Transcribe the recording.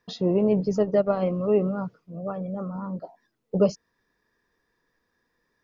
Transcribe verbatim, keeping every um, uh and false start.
gufasha ibibi n'ibyiza byabaye muri uyu mwaka mu bubanyi n'amahanga ugashyira